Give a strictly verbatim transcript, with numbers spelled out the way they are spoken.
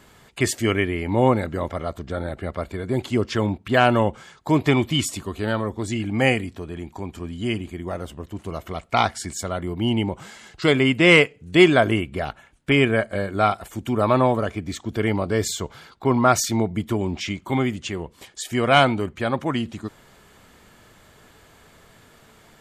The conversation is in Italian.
che sfioreremo, ne abbiamo parlato già nella prima parte di Radio Anch'io. C'è un piano contenutistico, chiamiamolo così, il merito dell'incontro di ieri, che riguarda soprattutto la flat tax, il salario minimo, cioè le idee della Lega per eh, la futura manovra, che discuteremo adesso con Massimo Bitonci, come vi dicevo, sfiorando il piano politico.